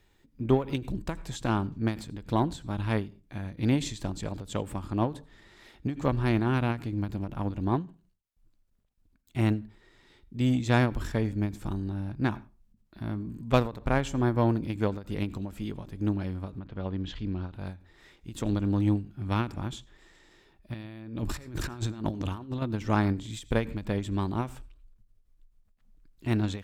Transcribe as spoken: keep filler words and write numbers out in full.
Door in contact te staan met de klant, waar hij uh, in eerste instantie altijd zo van genoot. Nu kwam hij in aanraking met een wat oudere man. En die zei op een gegeven moment van, uh, nou, uh, wat wordt de prijs van mijn woning? Ik wil dat die één komma vier wordt. Ik noem even wat, maar terwijl die misschien maar uh, iets onder een miljoen waard was. En op een gegeven moment gaan ze dan onderhandelen. Dus Ryan die spreekt met deze man af. En dan zegt